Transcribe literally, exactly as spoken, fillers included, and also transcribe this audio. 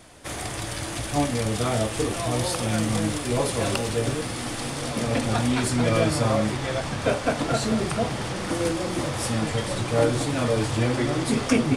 On the other day, I put a post on um, the Oswald all day. Like I'm using those um, soundtracks decoders, you know, those German ones.